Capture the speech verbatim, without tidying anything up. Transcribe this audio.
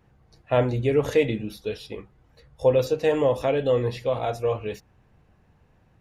همدیگه رو خیلی دوست داشتیم. خلاصه ترم آخر دانشگاه از راه رسیدیم.